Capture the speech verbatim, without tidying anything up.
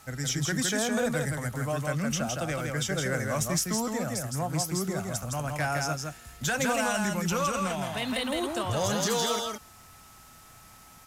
Venerdì cinque dicembre, perché come più volte annunciato abbiamo il piacere di avere i nostri studi, i nostri nuovi studi, la nostra nuova casa. Gianni Morandi, buongiorno. Benvenuto. Buongiorno.